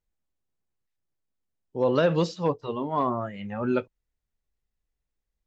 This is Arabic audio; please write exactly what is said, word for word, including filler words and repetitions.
والله بص، هو طالما يعني اقول لك